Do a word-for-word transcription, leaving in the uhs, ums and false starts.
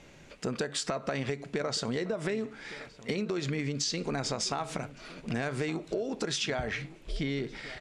Tanto é que o Estado está em recuperação. E ainda veio, em dois mil e vinte e cinco, nessa safra, né, veio outra estiagem, que